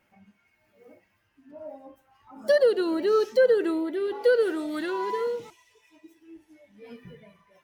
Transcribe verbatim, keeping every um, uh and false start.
Do-do-do-do, do-do-do-do, do-do-do-do-do.